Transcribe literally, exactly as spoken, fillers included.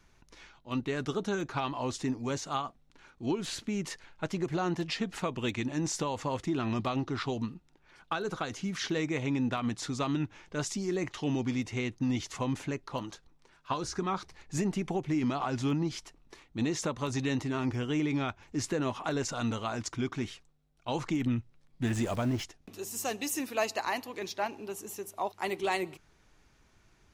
Und der dritte kam aus den U S A. Wolfspeed hat die geplante Chipfabrik in Ensdorf auf die lange Bank geschoben. Alle drei Tiefschläge hängen damit zusammen, dass die Elektromobilität nicht vom Fleck kommt. Hausgemacht sind die Probleme also nicht. Ministerpräsidentin Anke Rehlinger ist dennoch alles andere als glücklich. Aufgeben will sie aber nicht. Es ist ein bisschen vielleicht der Eindruck entstanden, das ist jetzt auch eine kleine